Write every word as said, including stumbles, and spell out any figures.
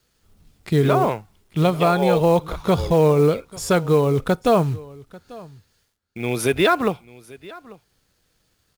כאילו, לבן, ירוק, כחול, סגול, כתום. נו, זה דיאבלו.